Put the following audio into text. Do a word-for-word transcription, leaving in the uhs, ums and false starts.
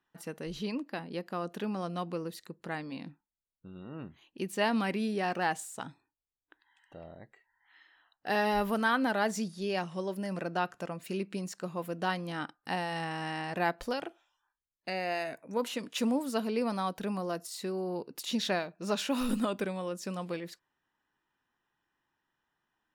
Ця жінка, яка отримала Нобелівську премію. Mm. І це Марія Ресса. Так. Е, вона наразі є головним редактором філіппінського видання е, Реплер. Е, в общем, чому взагалі вона отримала цю... Точніше, за що вона отримала цю Нобелівську?